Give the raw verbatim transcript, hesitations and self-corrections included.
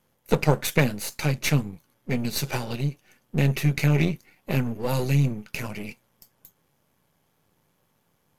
The park spans Taichung Municipality, Nantou County, and Hualien County.